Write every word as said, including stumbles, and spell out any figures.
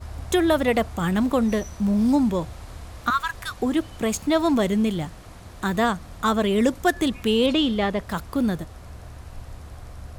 മറ്റുള്ളവരുടെ പണം കൊണ്ട് മുങ്ങുമ്പോ അവർക്ക് ഒരു പ്രശ്നവും വരുന്നില്ല. അതാ അവർ എളുപ്പത്തിൽ പേടിയില്ലാതെ കക്കുന്നത്.